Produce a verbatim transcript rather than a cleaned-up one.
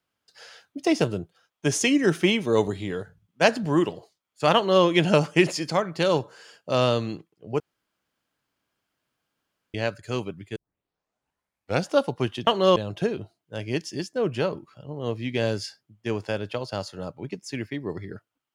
Let me tell you something. The cedar fever over here, that's brutal. So I don't know, you know, it's it's hard to tell um, what you have the COVID because that stuff will put you, I don't know, down too. Like it's it's no joke. I don't know if you guys deal with that at y'all's house or not, but we get the cedar fever over here.